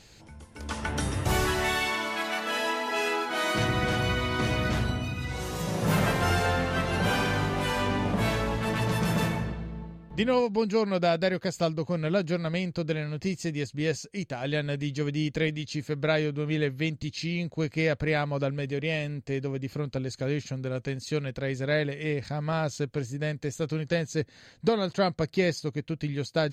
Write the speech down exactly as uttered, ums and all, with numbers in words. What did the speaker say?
Di nuovo buongiorno da Dario Castaldo con l'aggiornamento delle notizie di S B S Italian di giovedì tredici febbraio duemilaventicinque, che apriamo dal Medio Oriente, dove di fronte all'escalation della tensione tra Israele e Hamas il presidente statunitense Donald Trump ha chiesto che tutti gli ostaggi